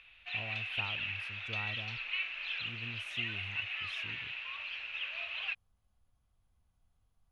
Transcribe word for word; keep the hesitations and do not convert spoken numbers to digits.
All our fountains have dried up, even the sea hath receded.